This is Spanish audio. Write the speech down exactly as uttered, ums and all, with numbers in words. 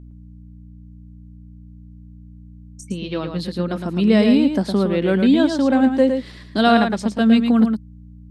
Sí, yo igual pienso que una familia ahí está súper bien. Los niños seguramente no la van a pasar tan bien como nosotros.